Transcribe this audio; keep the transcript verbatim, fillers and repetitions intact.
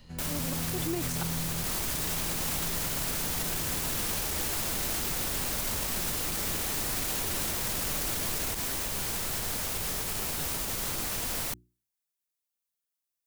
Which makes